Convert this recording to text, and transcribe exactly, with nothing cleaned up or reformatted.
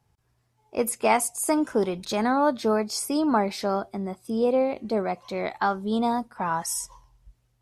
Its guests included General George C. Marshall and the theatre director Alvina Krause.